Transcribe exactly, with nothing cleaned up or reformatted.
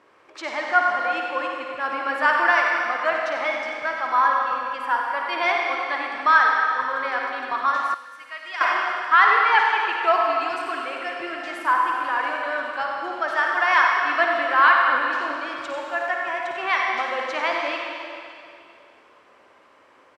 चहल का भले ही कोई कितना भी मजाक उड़ाए, मगर चहल जितना कमाल गेंद के साथ करते हैं उतना ही धमाल उन्होंने अपनी महान सोच से कर दिया। हाल ही में अपने टिकटॉक वीडियोस को लेकर भी उनके साथी खिलाड़ियों ने उनका खूब मजाक उड़ाया। इवन विराट कोहली तो उन्हें जोकर तक कह चुके हैं, मगर चहल ने